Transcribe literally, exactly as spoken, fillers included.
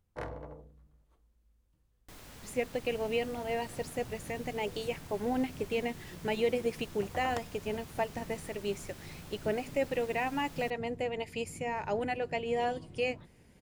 Es cierto que el gobierno debe hacerse presente en aquellas comunas que tienen mayores dificultades, que tienen faltas de servicio. Y con este programa claramente beneficia a una localidad que